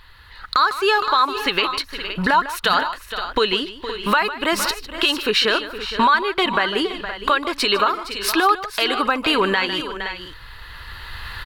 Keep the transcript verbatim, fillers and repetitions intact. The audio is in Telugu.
Asia palm civet, black Stark, పులి, white breast king fissure, monitor బల్లి, కొండ చిలువ, స్లోత్ ఎలుగుబంటి ఉన్నాయి.